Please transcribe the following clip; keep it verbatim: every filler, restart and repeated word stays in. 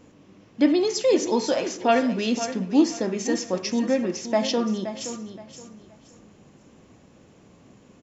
The ministry is also exploring ways to boost services for children with special needs.